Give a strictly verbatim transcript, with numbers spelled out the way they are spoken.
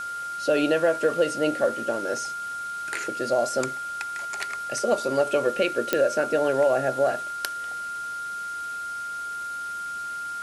So you never have to replace an ink cartridge on this, which is awesome. I still have some leftover paper too. That's not the only roll I have left.